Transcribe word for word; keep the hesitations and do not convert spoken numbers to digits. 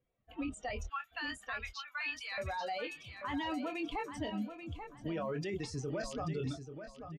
We stayed to my first amateur radio rally, and um, we're in Kempton. We're in Kempton. We are indeed. This is the West London. This is the West London.